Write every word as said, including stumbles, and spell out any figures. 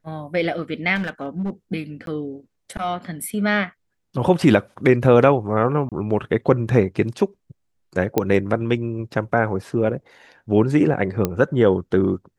Ờ, vậy là ở Việt Nam là có một đền thờ cho thần Shiva. Nó không chỉ là đền thờ đâu, mà nó là một cái quần thể kiến trúc đấy của nền văn minh Champa hồi xưa đấy, vốn dĩ là ảnh hưởng rất nhiều từ